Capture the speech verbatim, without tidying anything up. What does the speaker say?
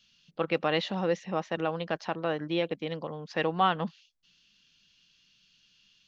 porque para ellos a veces va a ser la única charla del día que tienen con un ser humano.